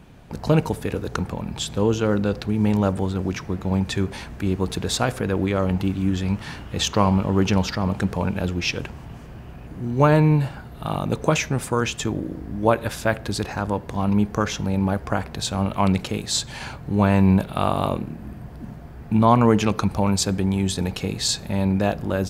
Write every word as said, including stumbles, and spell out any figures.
The clinical fit of the components. Those are the three main levels at which we're going to be able to decipher that we are indeed using a Straumann, original Straumann component as we should. When uh, the question refers to what effect does it have upon me personally in my practice on, on the case, when um, non-original components have been used in a case, and that led